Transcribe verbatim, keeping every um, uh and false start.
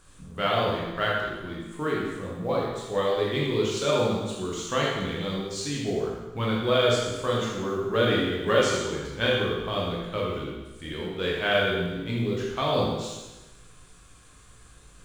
valley practically free from whites, while the English settlements were strengthening on the seaboard. When at last the French were ready aggressively to enter upon the coveted field, they had in the English colonists